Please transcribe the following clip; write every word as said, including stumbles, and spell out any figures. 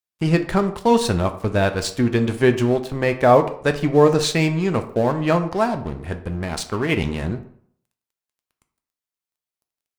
He had come close enough for that astute individual to make out that he wore the same uniform young Gladwin had been masquerading in.